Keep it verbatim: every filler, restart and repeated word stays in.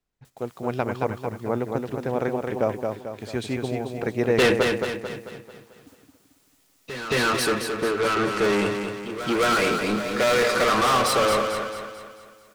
cuál como es la mejor, mejor. Igual lo encuentro un tema re complicado, que sí o sí como requiere de... Tem acesso realmente e vai em cada escalamaça